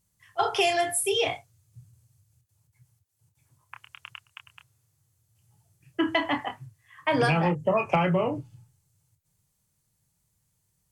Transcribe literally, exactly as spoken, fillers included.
Okay, let's see it. I love that. Tybo?